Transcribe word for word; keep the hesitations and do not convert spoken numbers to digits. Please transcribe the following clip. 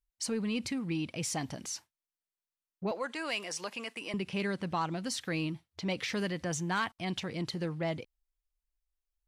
So we would need to read a sentence. What we're doing is looking at the indicator at the bottom of the screen to make sure that it does not enter into the red.